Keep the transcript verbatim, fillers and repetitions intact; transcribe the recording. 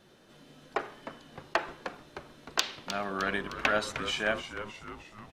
Now we're ready to press the shaft.